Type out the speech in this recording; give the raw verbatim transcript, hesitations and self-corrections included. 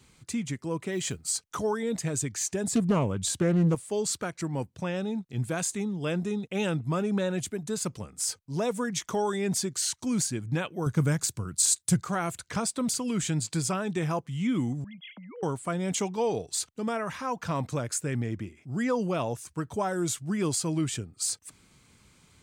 strategic locations. Corient has extensive knowledge spanning the full spectrum of planning, investing, lending, and money management disciplines. Leverage Corient's exclusive network of experts to craft custom solutions designed to help you reach your financial goals, no matter how complex they may be. Real wealth requires real solutions.